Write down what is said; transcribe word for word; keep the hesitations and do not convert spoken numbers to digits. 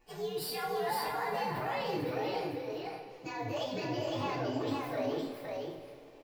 You showed up on that brain, Now, David didn't have a weak faith.